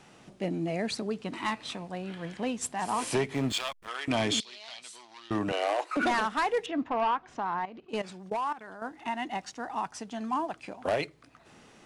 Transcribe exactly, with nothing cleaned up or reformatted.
in there so we can actually release that oxygen. Thickens up very nicely, yes. Kind of a roux now. Now, hydrogen peroxide is water and an extra oxygen molecule. Right.